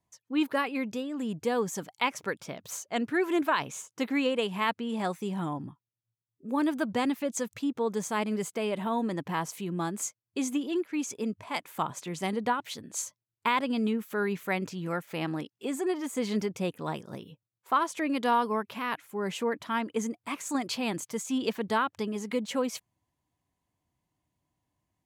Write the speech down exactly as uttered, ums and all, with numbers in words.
We've got your daily dose of expert tips and proven advice to create a happy, healthy home. One of the benefits of people deciding to stay at home in the past few months is the increase in pet fosters and adoptions. Adding a new furry friend to your family isn't a decision to take lightly. Fostering a dog or cat for a short time is an excellent chance to see if adopting is a good choice.